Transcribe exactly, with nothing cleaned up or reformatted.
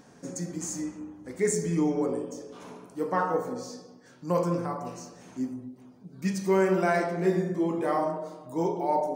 the T B C, the K C B O wallet, your back office, nothing happens. If Bitcoin like, let it go down, go up.